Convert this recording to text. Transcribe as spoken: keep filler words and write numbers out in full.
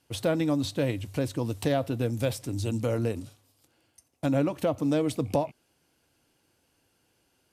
We're standing on the stage, a place called the Theater dem Westens in Berlin. And I looked up and there was the box.